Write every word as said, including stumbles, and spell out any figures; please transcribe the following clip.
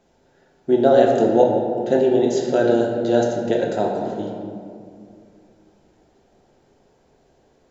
We now have to walk twenty minutes further just to get a cup of coffee.